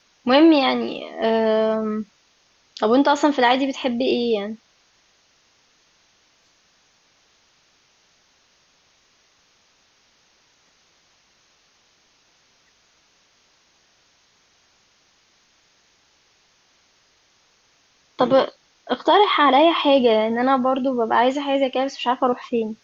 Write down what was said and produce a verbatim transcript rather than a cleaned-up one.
المهم يعني أم... طب وانت اصلا في العادي بتحب ايه يعني؟ طب اقترح عليا حاجة، لان انا برضو ببقى عايزة حاجة زي كده بس مش عارفة اروح فين.